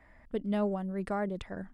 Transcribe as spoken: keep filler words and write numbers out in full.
but no one regarded her.